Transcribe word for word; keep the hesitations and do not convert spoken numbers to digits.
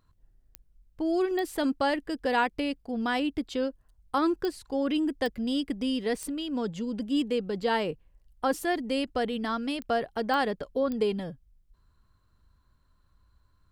पूर्ण संपर्क कराटे कुमाइट च अंक स्कोरिंग तकनीक दी रस्मी मौजूदगी दे बजाए असर दे परिणामें पर अधारत होंदे न।